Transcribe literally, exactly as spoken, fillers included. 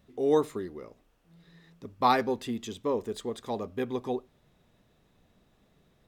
or free will. The Bible teaches both. It's what's called a biblical